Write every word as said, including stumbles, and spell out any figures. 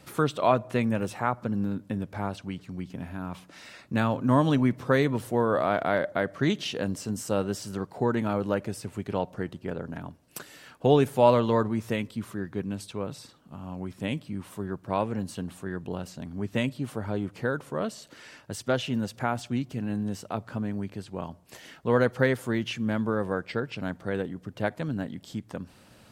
First odd thing that has happened in the, in the past week and week and a half. Now, normally we pray before I, I, I preach, and since uh, this is the recording, I would like us if we could all pray together now. Holy Father, Lord, we thank you for your goodness to us. Uh, we thank you for your providence and for your blessing. We thank you for how you've cared for us, especially in this past week and in this upcoming week as well. Lord, I pray for each member of our church, and I pray that you protect them and that you keep them.